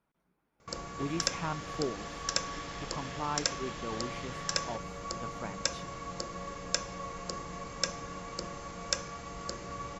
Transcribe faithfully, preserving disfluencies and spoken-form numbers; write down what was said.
British camp force to comply with the wishes of the French.